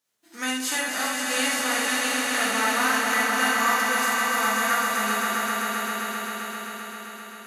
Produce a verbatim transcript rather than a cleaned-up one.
Mention a place by name Kabbalah and the northwest corner of the river.